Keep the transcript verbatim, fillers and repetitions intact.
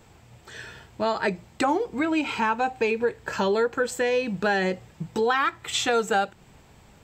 Well, I don't really have a favorite color per se, but black shows up